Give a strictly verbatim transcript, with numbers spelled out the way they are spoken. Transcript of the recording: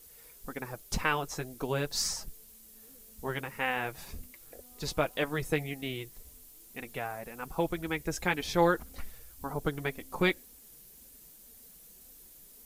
We're going to have talents and glyphs. We're going to have just about everything you need in a guide. And I'm hoping to make this kind of short. We're hoping to make it quick.